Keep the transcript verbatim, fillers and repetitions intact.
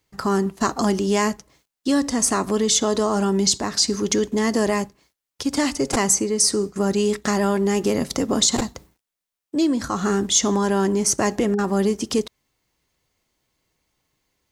مکان، فعالیت یا تصور شاد و آرامش بخشی وجود ندارد که تحت تأثیر سوگواری قرار نگرفته باشد. نمیخواهم شما را نسبت به مواردی که